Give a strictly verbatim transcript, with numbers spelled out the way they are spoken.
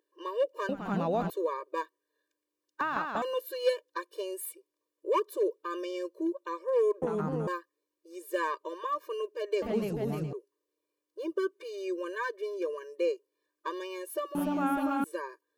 ma wo kwan ma woto aba a ono so ye akensi woto amenku ahoro do aba yiza omanfo no pede ko nimpa pii wona adwen ye wonde amayansam yiza